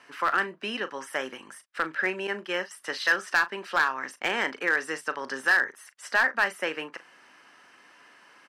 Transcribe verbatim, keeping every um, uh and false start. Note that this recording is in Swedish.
For unbeatable savings, from premium gifts to show-stopping flowers and irresistible desserts, start by saving... Th-